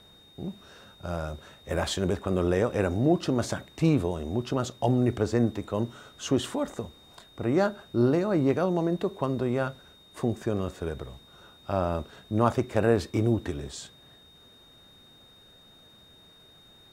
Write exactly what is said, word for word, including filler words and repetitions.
Uh, era así una vez cuando Leo era mucho más activo y mucho más omnipresente con su esfuerzo. Pero ya Leo ha llegado el momento cuando ya funciona el cerebro. Uh, no hace carreras inútiles.